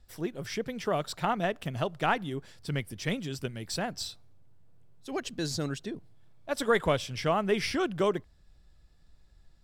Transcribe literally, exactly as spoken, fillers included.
fleet of shipping trucks, ComEd can help guide you to make the changes that make sense. So what should business owners do? That's a great question, Sean. They should go to